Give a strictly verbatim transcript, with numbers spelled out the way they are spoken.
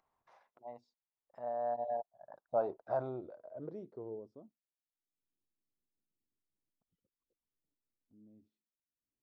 ماشي. آه طيب، هل أمريكا هو صح؟ ماشي.